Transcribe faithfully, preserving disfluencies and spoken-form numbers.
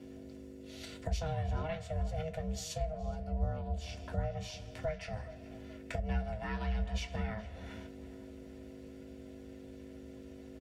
Personalized audience is inconceivable in the world's greatest preacher could know the valley of despair.